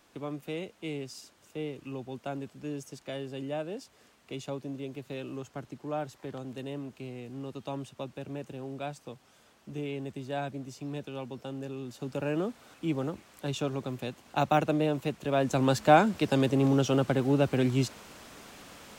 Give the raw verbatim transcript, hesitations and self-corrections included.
El que vam fer és fer el voltant de totes aquestes cases aïllades, que això ho tindrien que fer els particulars, però entenem que no tothom se pot permetre un gasto de netejar vint-i-cinc metres al voltant del seu terreno i bueno, això és el que hem fet. A part també hem fet treballs al Mascar, que també tenim una zona pareguda, però el llis